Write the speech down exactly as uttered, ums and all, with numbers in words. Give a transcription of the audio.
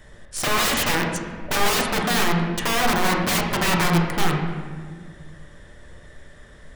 Sorry shots, always behind, turn or back the way they would come.